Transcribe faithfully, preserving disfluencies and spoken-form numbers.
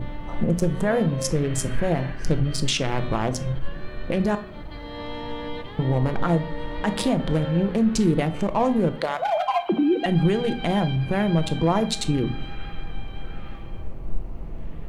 "It's a very mysterious affair," said Missus Shadd, rising. "And I, woman, I, I can't blame you, indeed, after all you have done, and really am very much obliged to you.